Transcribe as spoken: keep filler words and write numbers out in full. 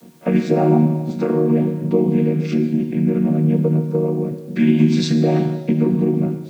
Обещаю здоровья, долгих лет жизни и мирного неба над головой. Берегите себя и друг друга.